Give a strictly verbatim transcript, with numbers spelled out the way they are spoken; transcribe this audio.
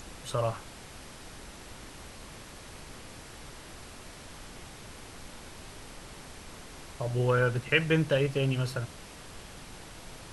بصراحة. طب وبتحب انت ايه تاني مثلا؟